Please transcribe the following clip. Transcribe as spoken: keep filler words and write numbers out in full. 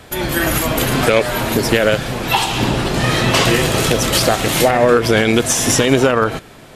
Nope, just gotta get some stocking flowers, and it's the same as ever.